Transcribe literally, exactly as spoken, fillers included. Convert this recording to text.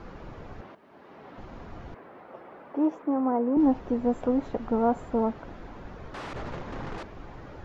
Песня Малиновки, заслыша голосок.